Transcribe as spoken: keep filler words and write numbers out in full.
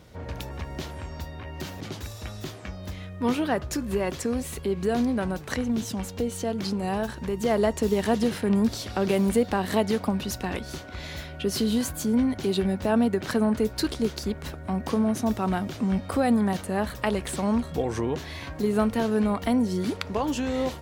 Bonjour à toutes et à tous et bienvenue dans notre émission spéciale d'une heure dédiée à l'atelier radiophonique organisé par Radio Campus Paris. Je suis Justine et je me permets de présenter toute l'équipe en commençant par ma, mon co-animateur Alexandre. Bonjour. Les intervenants Envy. Bonjour.